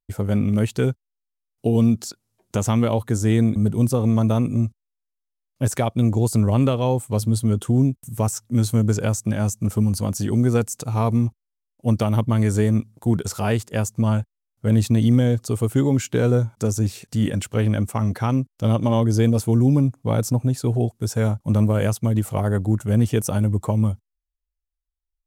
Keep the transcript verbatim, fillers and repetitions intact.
verwenden möchte. Und das haben wir auch gesehen mit unseren Mandanten. Es gab einen großen Run darauf, was müssen wir tun, was müssen wir bis erster erster fünfundzwanzig umgesetzt haben. Und dann hat man gesehen, gut, es reicht erstmal, wenn ich eine E-Mail zur Verfügung stelle, dass ich die entsprechend empfangen kann. Dann hat man auch gesehen, das Volumen war jetzt noch nicht so hoch bisher. Und dann war erstmal die Frage, gut, wenn ich jetzt eine bekomme,